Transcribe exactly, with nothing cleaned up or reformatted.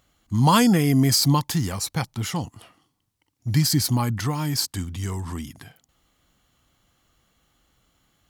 My name is Mattias Pettersson. This is my dry studio read.